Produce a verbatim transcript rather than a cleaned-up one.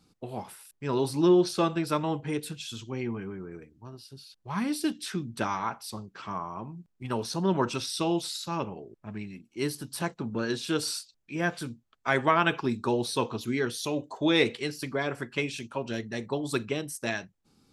off. You know, those little sun things I don't pay attention to. Just wait, wait, wait, wait, wait. What is this? Why is it two dots on comm? You know, some of them are just so subtle. I mean, it's detectable, but it's just, you have to ironically go so, because we are so quick. Instant gratification culture that goes against that